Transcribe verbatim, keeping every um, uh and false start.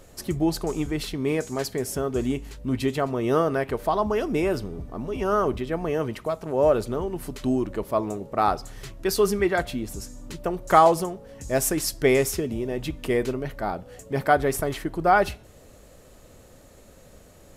que buscam investimento, mas pensando ali no dia de amanhã, né, que eu falo amanhã mesmo, amanhã, o dia de amanhã, vinte e quatro horas, não no futuro, que eu falo longo prazo. Pessoas imediatistas, então causam essa espécie ali, né, de queda no mercado. O mercado já está em dificuldade,